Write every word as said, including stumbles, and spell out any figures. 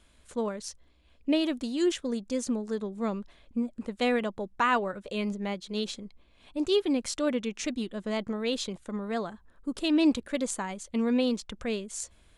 floors, made of the usually dismal little room, the veritable bower of Anne's imagination, and even extorted a tribute of admiration from Marilla, who came in to criticize and remained to praise.